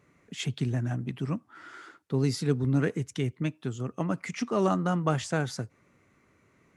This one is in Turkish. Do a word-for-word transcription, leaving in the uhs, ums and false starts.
şekillenen bir durum. Dolayısıyla bunlara etki etmek de zor ama küçük alandan başlarsak